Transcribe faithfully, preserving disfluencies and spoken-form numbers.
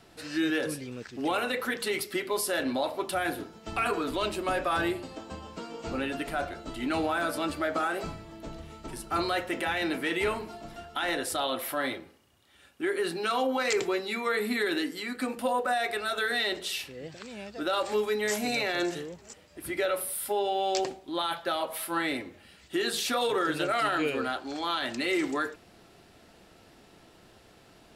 To do this. One of the critiques people said multiple times, I was lunging my body when I did the copter. Do you know why I was lunging my body? Because unlike the guy in the video, I had a solid frame. There is no way when you are here that you can pull back another inch without moving your hand if you got a full locked out frame. His shoulders and arms were not in line. They worked.